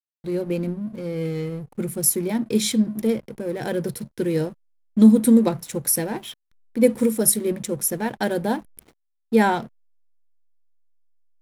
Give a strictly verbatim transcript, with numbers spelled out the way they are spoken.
oluyor benim e, kuru fasulyem. Eşim de böyle arada tutturuyor. Nohutumu bak çok sever. Bir de kuru fasulyemi çok sever. Arada ya